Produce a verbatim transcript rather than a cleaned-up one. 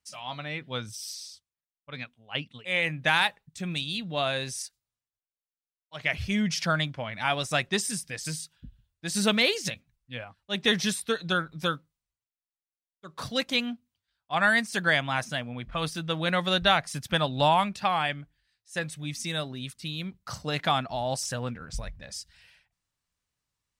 dominate was putting it lightly. And that, to me, was like a huge turning point. I was like, this is this is this is amazing. Yeah. Like they're just they're they're they're, they're clicking on our Instagram last night when we posted the win over the Ducks. It's been a long time since we've seen a Leaf team click on all cylinders like this.